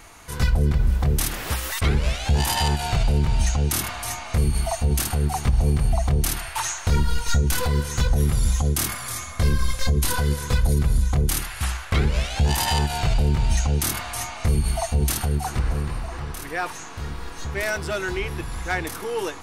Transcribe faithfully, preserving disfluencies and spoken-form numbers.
We have fans underneath it to kind of cool it.